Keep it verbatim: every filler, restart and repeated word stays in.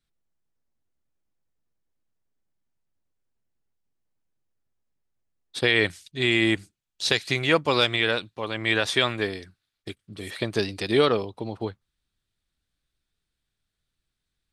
Sí, y se extinguió por la inmigra- por la inmigración de, de, de gente del interior, ¿o cómo fue?